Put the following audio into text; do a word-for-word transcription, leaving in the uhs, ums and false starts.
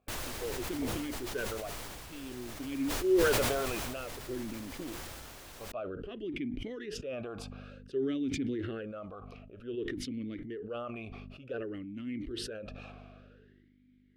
people who couldn't connect with that are like Team Biden, or at the very least not supporting Donald Trump. But by Republican Party standards, it's a relatively high number. If you look at someone like Mitt Romney, he got around nine percent.